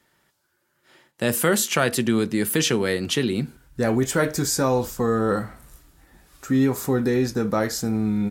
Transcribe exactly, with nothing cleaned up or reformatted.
They first tried to do it the official way in Chile. Yeah, we tried to sell for three or four days the bikes in